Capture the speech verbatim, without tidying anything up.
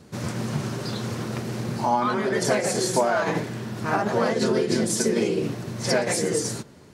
Honor the Texas flag. I pledge allegiance to thee, Texas,